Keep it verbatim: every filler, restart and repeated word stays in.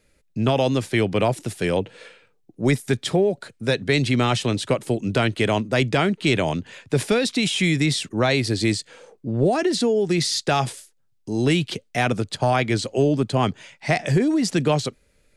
not on the field but off the field, with the talk that Benji Marshall and Scott Fulton don't get on, they don't get on. The first issue this raises is, why does all this stuff leak out of the Tigers all the time? How, who is the gossip?